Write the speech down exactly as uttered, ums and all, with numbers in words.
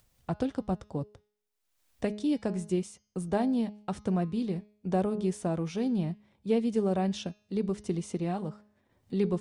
а только под код. Такие, как здесь, здания, автомобили, дороги и сооружения я видела раньше либо в телесериалах, либо в